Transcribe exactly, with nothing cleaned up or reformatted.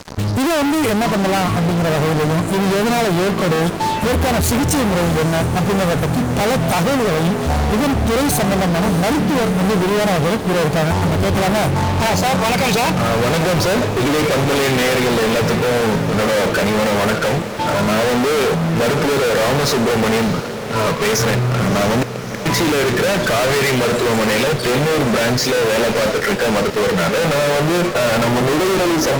இதை வந்து என்ன பண்ணலாம் அப்படிங்கிற வகையிலையும் இது எதனால ஏற்படும், இதற்கான சிகிச்சை முறை என்ன அப்படிங்கிறத பற்றி பல தகவல்களையும் இதன் துறை சம்பந்தமான மருத்துவர் வந்து விரிவாக கூற இருக்காங்க. நம்ம கேட்கலாங்க. சார் வணக்கம். சார் வணக்கம் சார். இதுவே பண்பலை நேயர்கள் எல்லாத்துக்கும் என்னோட கனிவான வணக்கம். நான் வந்து மருத்துவர் ராமசுப்ரமணியம் பேசுறேன். நான் வந்து திருச்சியில இருக்கிற காவேரி மருத்துவமனையில தென்னூர் பிரான்ச்ல வேலை பார்த்துட்டு இருக்க மருத்துவர்னால நான் வந்து நம்ம நுரையீரல்